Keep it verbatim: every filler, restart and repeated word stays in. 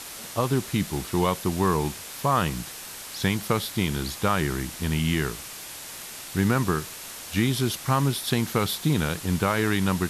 Other people throughout the world find Saint Faustina's diary in a year. Remember, Jesus promised Saint Faustina in diary number